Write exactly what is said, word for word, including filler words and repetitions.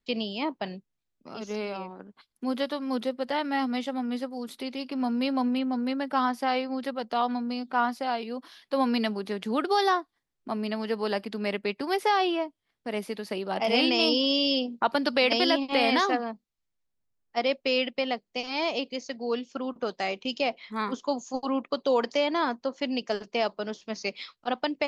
के नहीं है अपन, अरे इसलिए। यार, मुझे तो मुझे पता है, मैं हमेशा मम्मी से पूछती थी कि मम्मी मम्मी मम्मी मैं कहाँ से आई हूँ, मुझे बताओ मम्मी कहाँ से आई हूँ। तो मम्मी ने मुझे झूठ बोला। मम्मी ने मुझे बोला कि तू मेरे पेटू में से आई है। पर ऐसी तो सही बात है अरे ही नहीं। नहीं, अपन तो पेड़ पे नहीं है लगते हैं ना। ऐसा। अरे पेड़ पे लगते हैं, एक ऐसे गोल फ्रूट होता है, ठीक है। हाँ। उसको फ्रूट को तोड़ते हैं ना, तो फिर निकलते हैं अपन उसमें से। और अपन